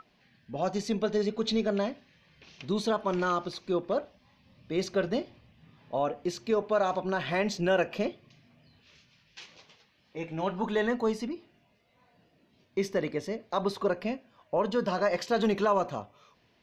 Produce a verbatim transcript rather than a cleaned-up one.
बहुत ही सिंपल तरीके से, कुछ नहीं करना है। दूसरा पन्ना आप इसके ऊपर पेस्ट कर दें और इसके ऊपर आप अपना हैंड्स न रखें। एक नोटबुक ले लें कोई सी भी, इस तरीके से अब उसको रखें और जो धागा एक्स्ट्रा जो निकला हुआ था